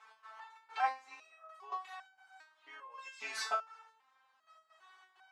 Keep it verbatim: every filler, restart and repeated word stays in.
magazine or book, here will you see some